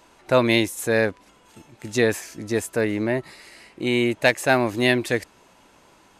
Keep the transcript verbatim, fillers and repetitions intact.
to miejsce, gdzie, gdzie stoimy. I tak samo w Niemczech